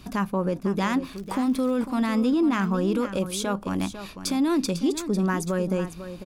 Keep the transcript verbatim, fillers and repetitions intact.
متفاوت بودن کنترل کننده نهایی رو افشا کنه، چنانچه هیچ کدوم از واحدهای